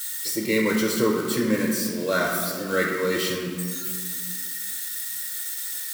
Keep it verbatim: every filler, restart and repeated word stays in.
It's the game with just over two minutes left in regulation.